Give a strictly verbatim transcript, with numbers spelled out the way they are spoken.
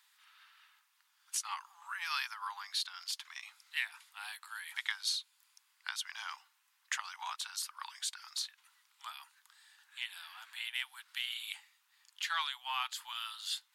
It's not really the Rolling Stones to me. Yeah, I agree. Because, as we know, Charlie Watts is the Rolling Stones. Well, you know, I mean, it would be... Charlie Watts was